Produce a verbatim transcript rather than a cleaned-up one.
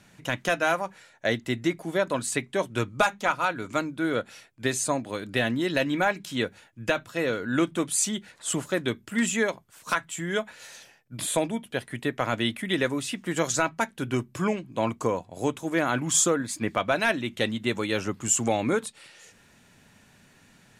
qu'un cadavre a été découvert dans le secteur de Baccarat le vingt-deux décembre dernier. L'animal qui, d'après l'autopsie, souffrait de plusieurs fractures, sans doute percuté par un véhicule. Il avait aussi plusieurs impacts de plomb dans le corps. Retrouver un loup seul, ce n'est pas banal. Les canidés voyagent le plus souvent en meute.